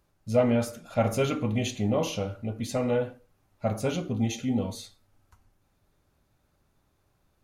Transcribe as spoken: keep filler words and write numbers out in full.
Zamiast "harcerze podnieśli nosze" napisane "harcerze podnieśli nos".